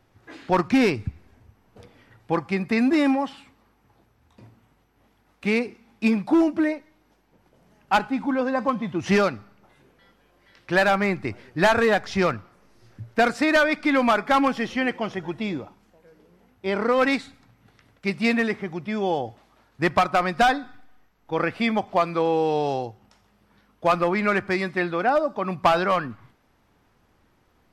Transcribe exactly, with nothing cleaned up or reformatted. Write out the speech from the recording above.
¿Por qué? Porque entendemos que incumple artículos de la Constitución. Claramente, la redacción. Tercera vez que lo marcamos en sesiones consecutivas. Errores que tiene el Ejecutivo Departamental. Corregimos cuando, cuando vino el expediente del Dorado con un padrón